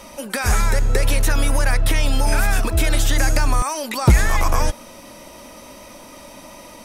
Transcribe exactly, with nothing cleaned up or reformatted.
God, they, they can't tell me what I can't move. Mechanic Street, I got my own block.